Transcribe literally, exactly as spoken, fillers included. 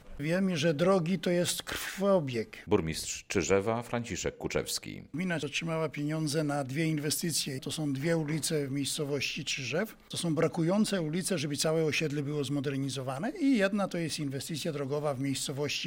Wiemy, że drogi to jest krwobieg. Burmistrz Czyżewa Franciszek Kuczewski. Gmina otrzymała pieniądze na dwie inwestycje. To są dwie ulice w miejscowości Czyżew. To są brakujące ulice, żeby całe osiedle było zmodernizowane. I jedna to jest inwestycja drogowa w miejscowości